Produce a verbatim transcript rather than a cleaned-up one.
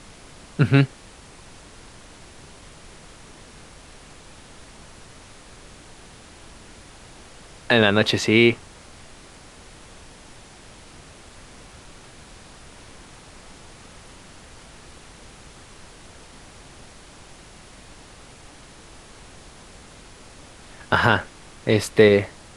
Ujú. En la noche sí. Ajá. Este.